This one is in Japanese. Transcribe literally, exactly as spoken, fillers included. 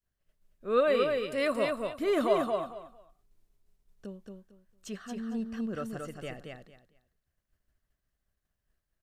おい、テホ、テホと自販にたむろさせてある。